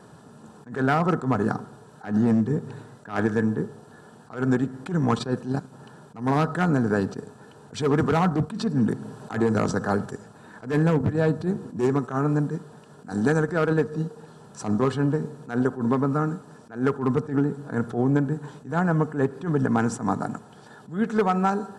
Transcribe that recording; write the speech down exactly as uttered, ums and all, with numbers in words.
നിങ്ങൾക്ക് എല്ലാവർക്കും അറിയാം, അലിയുണ്ട്, ഖാലിദുണ്ട്, അവരൊന്നും ഒരിക്കലും മോശമായിട്ടില്ല, നമ്മളാക്കാൻ നല്ലതായിട്ട്. പക്ഷെ ഒരു ഒരാൾ ദുഃഖിച്ചിട്ടുണ്ട് അടിയന്തരാവസ്ഥക്കാലത്ത്. അതെല്ലാം ഉപരിയായിട്ട് ദൈവം കാണുന്നുണ്ട്. നല്ല നിലയ്ക്ക് അവരെല്ലാം എത്തി, സന്തോഷമുണ്ട്, നല്ല കുടുംബ ബന്ധമാണ്, നല്ല കുടുംബത്തിൽ അങ്ങനെ പോകുന്നുണ്ട്. ഇതാണ് നമുക്ക് ഏറ്റവും വലിയ മനസ്സമാധാനം. വീട്ടിൽ വന്നാൽ